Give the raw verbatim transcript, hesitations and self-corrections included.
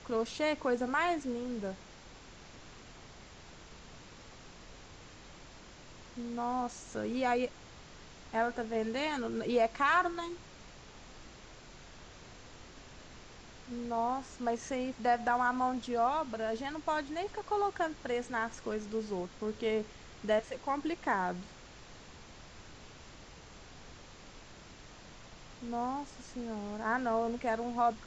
Crochê, coisa mais linda. Nossa, e aí ela tá vendendo? E é caro, né? Nossa, mas isso aí deve dar uma mão de obra. A gente não pode nem ficar colocando preço nas coisas dos outros, porque deve ser complicado. Nossa senhora. Ah, não, eu não quero um hobby